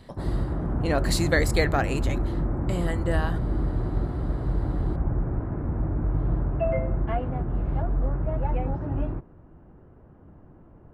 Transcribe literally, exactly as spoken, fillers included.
you know, because she's very scared about aging. And, uh...